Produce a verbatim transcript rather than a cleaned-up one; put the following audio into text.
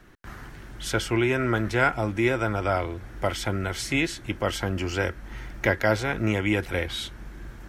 Se solien menjar el dia de Nadal, per Sant Narcís i per Sant Josep, que a casa n'hi havia tres.